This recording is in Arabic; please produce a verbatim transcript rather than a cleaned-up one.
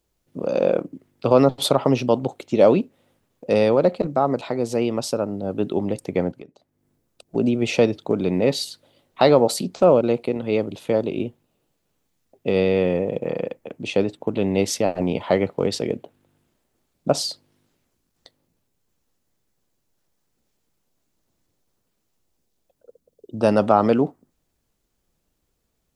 آه، هو انا بصراحة مش بطبخ كتير قوي، آه، ولكن بعمل حاجة زي مثلا بيض اومليت جامد جدا، ودي بشهادة كل الناس. حاجة بسيطة ولكن هي بالفعل ايه، آه، بشهادة كل الناس يعني حاجة كويسة جدا. بس. ده انا بعمله.